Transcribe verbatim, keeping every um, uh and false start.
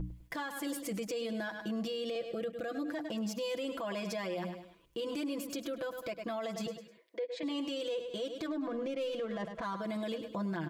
ഖാസിൽ സ്ഥിതി ചെയ്യുന്ന ഇന്ത്യയിലെ ഒരു പ്രമുഖ engineering കോളേജായ Indian institute of technology ദക്ഷിണേന്ത്യയിലെ ഏറ്റവും മുൻനിരയിലുള്ള സ്ഥാപനങ്ങളിൽ ഒന്നാണ്.